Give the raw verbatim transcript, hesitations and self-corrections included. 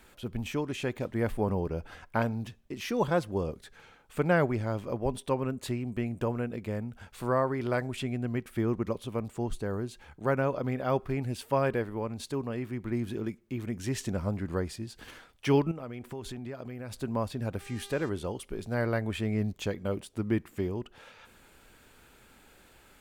So I've been sure to shake up the F one order, and it sure has worked. For now, we have a once-dominant team being dominant again, Ferrari languishing in the midfield with lots of unforced errors. Renault, I mean, Alpine has fired everyone and still naively believes it will even exist in one hundred races. Jordan, I mean, Force India, I mean, Aston Martin had a few stellar results, but is now languishing in, check notes, the midfield.